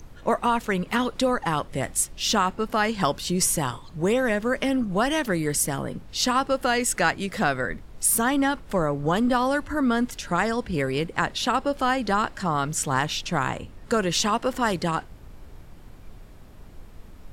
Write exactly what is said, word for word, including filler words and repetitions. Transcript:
or offering outdoor outfits, Shopify helps you sell. Wherever and whatever you're selling, Shopify's got you covered. Sign up for a one dollar per month trial period at shopify.com slash try. Go to shopify dot com.